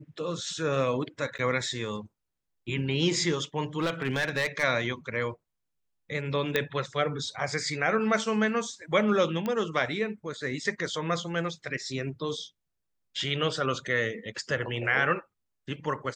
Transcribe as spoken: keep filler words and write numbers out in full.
Entonces, uh, puta, ¿qué habrá sido? Inicios, pon tú la primera década, yo creo, en donde pues fueron, pues, asesinaron más o menos, bueno, los números varían, pues se dice que son más o menos trescientos chinos a los que exterminaron, sí, por